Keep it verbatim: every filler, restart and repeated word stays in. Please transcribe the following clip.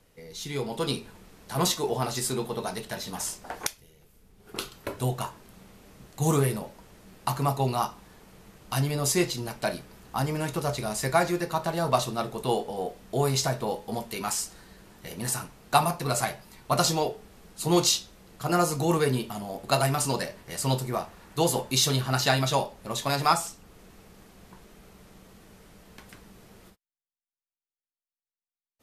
資料をもとに楽しくお話しすることができたりします。どうかゴールウェイの悪魔校がアニメの聖地になったり、アニメの人たちが世界中で語り合う場所になることを応援したいと思っています。えー、皆さん頑張ってください。私もそのうち必ずゴールウェイにあの伺いますので、えー、その時はどうぞ一緒に話し合いましょう。よろしくお願いします。